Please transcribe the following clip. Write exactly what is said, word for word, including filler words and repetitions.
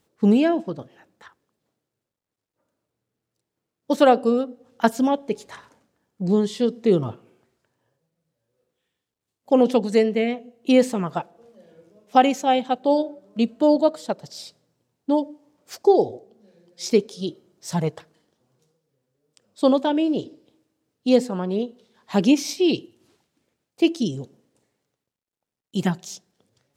踏み合うほどになった。おそらく集まってきた群衆っていうのは、この直前でイエス様がファリサイ派と律法学者たちの不幸を指摘された。そのためにイエス様に激しい敵意を抱き、